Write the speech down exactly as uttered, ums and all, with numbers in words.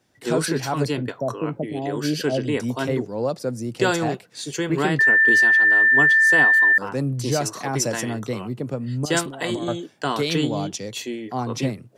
流式创建表格与流式设置列宽度，调用 StreamWriter 对象上的 Merge Cell 方法进行合并单元格，将 A 一 到 J 一 区域合并。